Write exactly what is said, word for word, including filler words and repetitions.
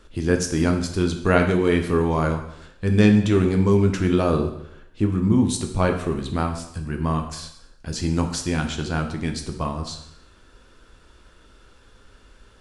He lets the youngsters brag away for a while, and then, during a momentary lull, he removes the pipe from his mouth and remarks, as he knocks the ashes out against the bars,